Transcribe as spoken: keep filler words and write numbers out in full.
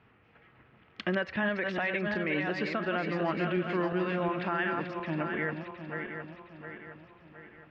And that's kind of exciting to me. This is something I've been wanting to do for a really long time. It's kind of weird.